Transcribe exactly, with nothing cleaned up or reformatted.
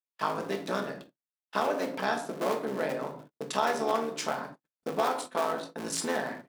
How had they done it? How had they passed the broken rail, the ties along the track, the boxcars, and the snag?